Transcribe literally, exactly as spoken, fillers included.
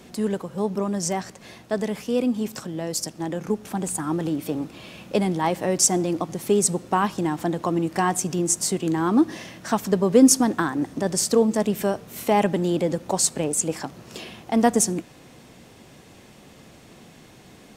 Natuurlijke Hulpbronnen zegt dat de regering heeft geluisterd naar de roep van de samenleving. In een live-uitzending op de Facebookpagina van de Communicatiedienst Suriname gaf de bewindsman aan dat de stroomtarieven ver beneden de kostprijs liggen. En dat is een